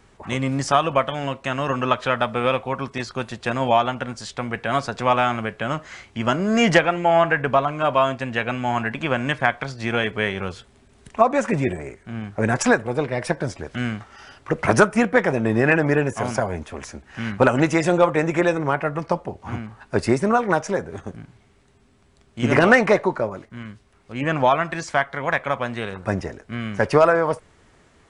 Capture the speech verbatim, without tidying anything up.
నేను ఇన్నిసార్లు బటన్లు నొక్కాను, రెండు లక్షల డెబ్బై వేల కోట్లు తీసుకొచ్చి ఇచ్చాను, వాలంటీర్ సిస్టమ్ పెట్టాను, సచివాలయాలను పెట్టాను, ఇవన్నీ జగన్మోహన్ రెడ్డి బలంగా భావించిన జగన్మోహన్ రెడ్డికి ఇవన్నీ ఫ్యాక్టర్స్ జీరో అయిపోయాయి ఈరోజు. ఆబ్వియస్గా జీరో అయ్యాయి, అవి నచ్చలేదు, ప్రజలకు యాక్సెప్టెన్స్ లేదు. ఇప్పుడు ప్రజల తీర్పే కదండి నేనైనా మీరైనా శిరస వహించవలసింది. వాళ్ళు అన్నీ చేసాం కాబట్టి ఎందుకు వెళ్ళేదని మాట్లాడడం తప్పు. అవి చేసిన వాళ్ళకి నచ్చలేదు, ఇదికన్నా ఇంకా ఎక్కువ కావాలి. ఈవెన్ వాలంటీర్స్ ఫ్యాక్టరీ కూడా ఎక్కడ పనిచేయలేదు పనిచేయలేదు సచివాలయ వ్యవస్థ